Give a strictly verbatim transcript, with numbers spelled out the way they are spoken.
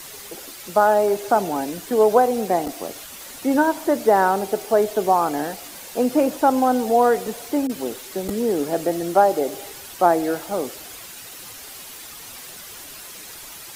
by someone to a wedding banquet, do not sit down at the place of honor in case someone more distinguished than you have been invited by your host.